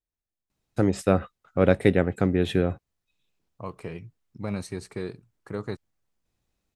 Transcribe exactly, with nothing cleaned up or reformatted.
amistad, ahora que ya me cambié de ciudad. Ok, bueno, sí es que creo que